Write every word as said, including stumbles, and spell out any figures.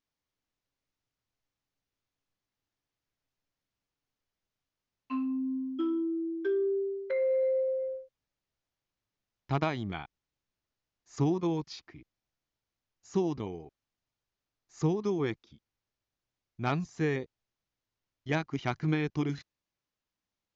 ただいま。騒動地区。騒動。騒動駅。南西。約ひゃくメートル。